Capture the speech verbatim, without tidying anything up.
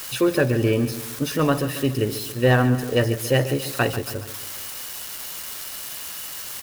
Schulter gelehnt und schlummerte friedlich, während er sie zärtlich streichelte.